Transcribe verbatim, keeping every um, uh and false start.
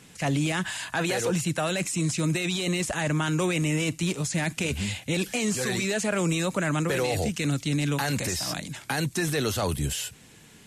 Fiscalía había Pero, solicitado la extinción de bienes a Armando Benedetti, o sea que uh-huh. él en Yo su le... vida se ha reunido con Armando Pero, Benedetti, ojo, que no tiene lógica antes, esta vaina. Antes de los audios,